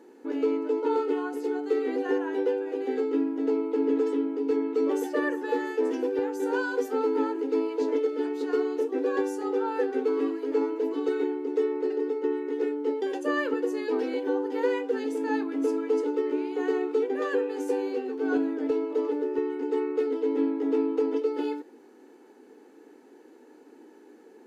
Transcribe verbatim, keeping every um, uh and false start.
with a long lost brother that I never knew. We'll start a band and we ourselves walk on the beach, and the shells will laugh so hard we're rolling on the floor. And I would do it all again, play Skyward Sword till three a m You're not missing a brother anymore.